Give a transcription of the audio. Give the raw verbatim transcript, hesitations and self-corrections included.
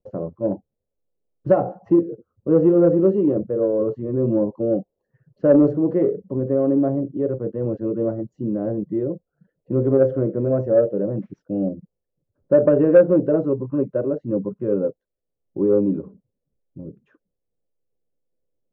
Estamos como, o sea, sí, o sea, sí, o sea, sí lo siguen, pero lo siguen de un modo como, o sea, no es como que porque tengan una imagen y de repente demuestren otra imagen sin nada de sentido, sino que me las conectan demasiado aleatoriamente. Es como, o sea, parecía que las conectaran solo por conectarlas, sino porque de verdad hubiera un hilo. Muy dicho.